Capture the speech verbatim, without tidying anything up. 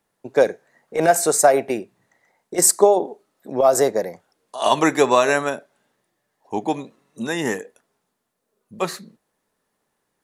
کر ان a society, اس کو واضح کریں. امر کے بارے میں حکم نہیں ہے، بس